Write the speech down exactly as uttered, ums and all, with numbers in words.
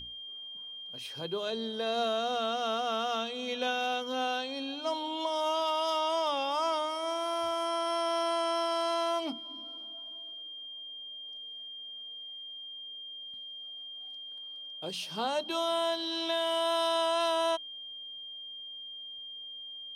أشهد أن لا إله إلا الله أشهد أن لا